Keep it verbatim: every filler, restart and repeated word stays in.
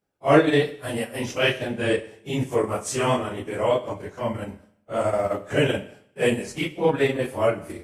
alle eine entsprechende Information, eine Beratung bekommen äh, können. Denn es gibt Probleme, vor allem für